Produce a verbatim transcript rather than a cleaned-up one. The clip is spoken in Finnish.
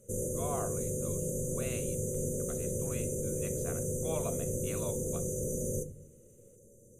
Carlito's Way, joka siis tuli yhdeksänkymmentäkolme elokuva.